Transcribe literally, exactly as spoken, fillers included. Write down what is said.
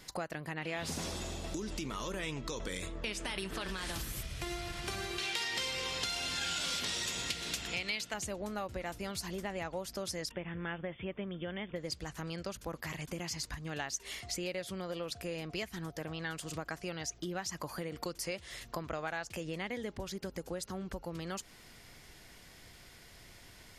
Cuatro en Canarias. Última hora en COPE. Estar informado. En esta segunda operación salida de agosto se esperan más de siete millones de desplazamientos por carreteras españolas. Si eres uno de los que empiezan o terminan sus vacaciones y vas a coger el coche, comprobarás que llenar el depósito te cuesta un poco menos